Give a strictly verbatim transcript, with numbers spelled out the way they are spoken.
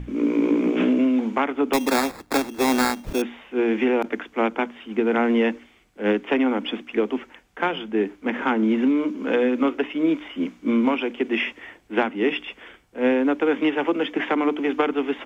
Bardzo dobra, sprawdzona przez wiele lat eksploatacji, generalnie ceniona przez pilotów. Każdy mechanizm no, z definicji może kiedyś zawieść, natomiast niezawodność tych samolotów jest bardzo wysoka.